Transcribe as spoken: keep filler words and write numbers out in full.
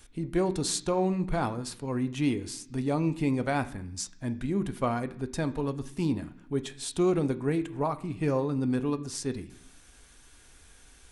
He built a stone palace for Aegeus, the young king of Athens, and beautified the temple of Athena, which stood on the great rocky hill in the middle of the city.